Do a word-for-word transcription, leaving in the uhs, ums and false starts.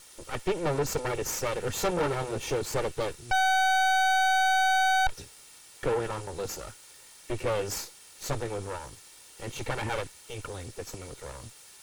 I think Melissa might have said it, or someone on the show said it, that go in on Melissa because something was wrong. And she kind of had an inkling that something was wrong.